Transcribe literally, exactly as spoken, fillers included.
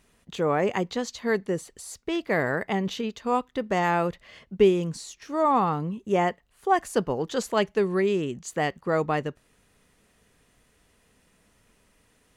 Joy, I just heard this speaker, and she talked about being strong yet flexible, just like the reeds that grow by the